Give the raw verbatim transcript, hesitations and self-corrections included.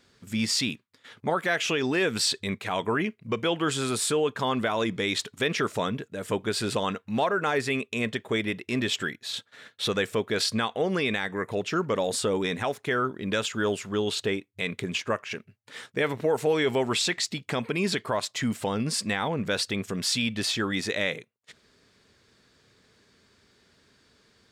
V C. Mark actually lives in Calgary, but Builders is a Silicon Valley-based venture fund that focuses on modernizing antiquated industries. So they focus not only in agriculture, but also in healthcare, industrials, real estate, and construction. They have a portfolio of over sixty companies across two funds now, investing from seed to Series A.